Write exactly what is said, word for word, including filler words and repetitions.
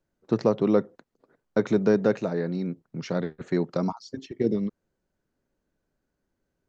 تطلع تقول لك اكل الدايت ده اكل عيانين، مش عارف ايه وبتاع. ما حسيتش كده.